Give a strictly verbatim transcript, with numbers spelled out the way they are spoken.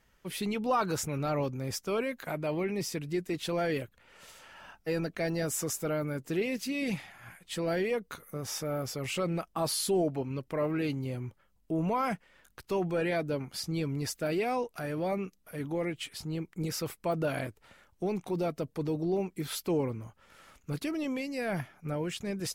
Вообще не благостно народный историк, а довольно сердитый человек. И, наконец, со стороны третьей, человек с совершенно особым направлением ума, кто бы рядом с ним не стоял, а Иван Егорыч с ним не совпадает. Он куда-то под углом и в сторону. Но, тем не менее, научные достижения